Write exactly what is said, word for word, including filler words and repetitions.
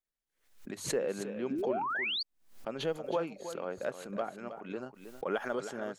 للسائل اليوم كله. فانا شايفه كويس لو هيتقسم بقى علينا كلنا، ولا احنا بس